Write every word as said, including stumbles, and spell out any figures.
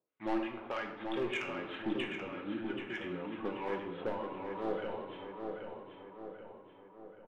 Morningside Station featured on music video from Old Songs and Oils.